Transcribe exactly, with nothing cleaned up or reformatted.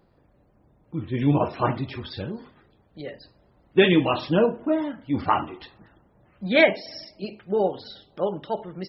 Well, did you not find it yourself? Yes. Then you must know where you found it. Yes, it was on top of Mister